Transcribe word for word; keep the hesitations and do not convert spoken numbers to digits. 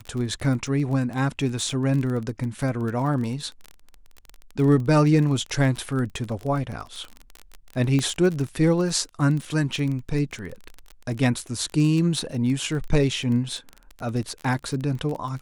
to his country when, after the surrender of the Confederate armies, the rebellion was transferred to the White House, and he stood the fearless, unflinching patriot against the schemes and usurpations of its accidental